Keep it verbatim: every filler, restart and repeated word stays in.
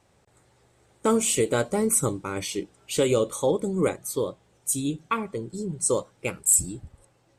当时的单层巴士设有头等软座及二等硬座两级。